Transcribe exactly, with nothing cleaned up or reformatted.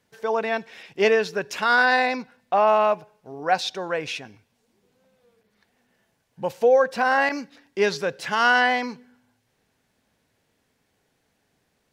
Fill it in. It is the time of restoration. Before time is the time